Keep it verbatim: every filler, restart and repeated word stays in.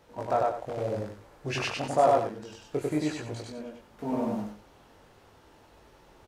contar com os responsáveis das superfícies, funcionários,